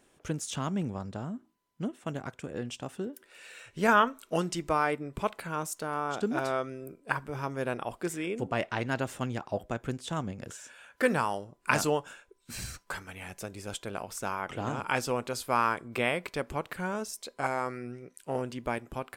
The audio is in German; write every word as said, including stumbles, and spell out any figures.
Prince Charming waren da, ne, von der aktuellen Staffel. Ja, und die beiden Podcaster ähm, haben wir dann auch gesehen. Wobei einer davon ja auch bei Prince Charming ist. Genau, also ja. Kann man ja jetzt an dieser Stelle auch sagen. Klar. Ne? Also das war Gag, der Podcast, ähm, und die beiden Podcaster